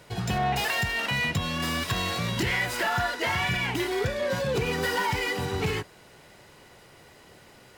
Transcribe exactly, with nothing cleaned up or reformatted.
Disco Danny, he's the latest.